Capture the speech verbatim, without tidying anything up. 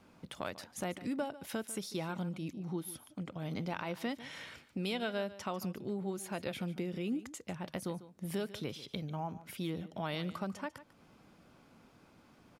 betreut seit über vierzig Jahren die Uhus und Eulen in der Eifel. Mehrere tausend Uhus hat er schon beringt. Er hat also wirklich enorm viel Eulenkontakt.